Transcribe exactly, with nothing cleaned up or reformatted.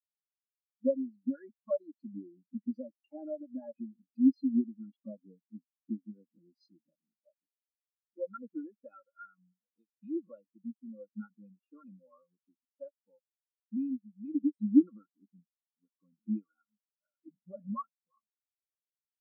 That is very funny to me because I cannot imagine a D C Universe budget with bigger than a C W budget. Well, let me throw this out. Um, it feels like the D C Universe not doing the show anymore, which is successful, means maybe D C Universe isn't what's going to be around uh, much longer.